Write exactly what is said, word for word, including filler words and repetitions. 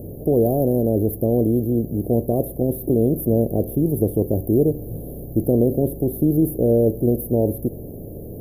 apoiar, né, na gestão ali de, de contatos com os clientes, né, ativos da sua carteira e também com os possíveis é, clientes novos que